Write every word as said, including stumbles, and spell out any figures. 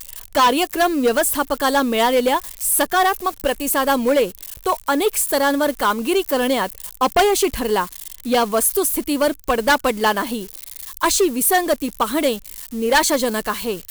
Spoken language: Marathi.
कार्यक्रम व्यवस्थापकाला मिळालेल्या सकारात्मक प्रतिसादामुळे तो अनेक स्तरांवर कामगिरी करण्यात अपयशी ठरला या वस्तुस्थितीवर पडदा पडला नाही. अशी विसंगती पाहणे निराशाजनक आहे.